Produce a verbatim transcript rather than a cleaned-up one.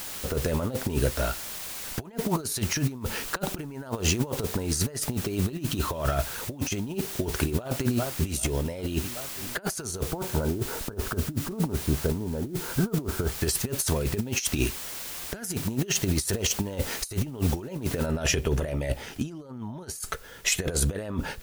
тема на книгата. Понякога се чудим как преминава животът на известните и велики хора, учени, откриватели, визионери, как са започнали, през какви трудности са минали, за да осъществят своите мечти. Тази книга ще ви срещне с един от големите на нашето време – Илон Мъск. Ще разберем